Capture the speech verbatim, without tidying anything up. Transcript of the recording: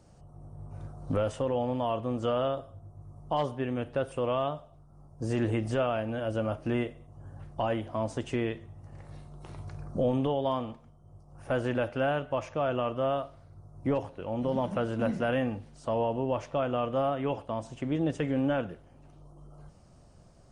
Və sonra onun ardınca az bir müddət sonra Zilhiccə ayını, əzəmətli ay, hansı ki onda olan fəzilətlər başqa aylarda yoxdur. Onda olan fəzilətlərin savabı başqa aylarda yoxdur, hansı ki bir neçə günlərdir.